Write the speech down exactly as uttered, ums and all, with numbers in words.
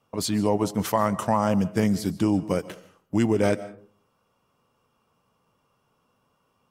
Obviously, you always can find crime and things to do, but we were that